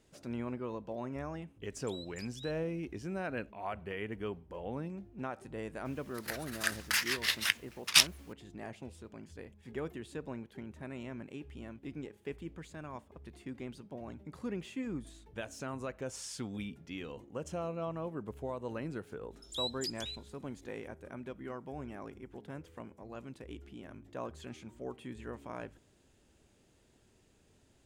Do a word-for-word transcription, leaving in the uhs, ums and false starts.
Then you want to go to the bowling alley? It's a Wednesday? Isn't that an odd day to go bowling? Not today. The M W R Bowling Alley has a deal since April tenth, which is National Siblings Day. If you go with your sibling between ten a m and eight p m, you can get fifty percent off up to two games of bowling, including shoes. That sounds like a sweet deal. Let's head on over before all the lanes are filled. Celebrate National Siblings Day at the M W R Bowling Alley April tenth from eleven to eight p m Dial extension four two zero five.